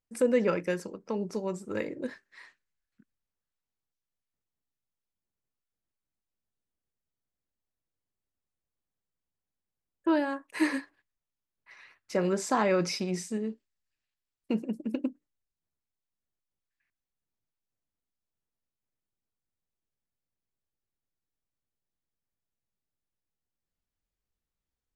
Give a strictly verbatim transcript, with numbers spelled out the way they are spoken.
真的有一个什么动作之类的。对啊，讲的煞有其事。